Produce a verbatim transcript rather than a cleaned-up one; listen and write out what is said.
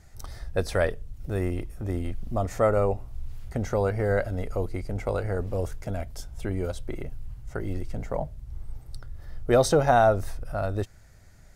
That's right. The, the Manfrotto controller here and the Oki controller here both connect through U S B for easy control. We also have uh, this